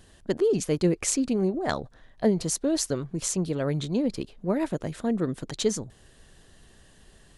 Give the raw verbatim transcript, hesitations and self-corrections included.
but these they do exceedingly well, and intersperse them with singular ingenuity wherever they find room for the chisel.